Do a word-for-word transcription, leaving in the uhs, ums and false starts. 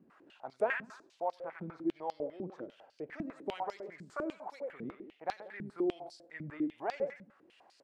And that's what happens with normal water. Because it's vibrating so quickly, it actually absorbs in the red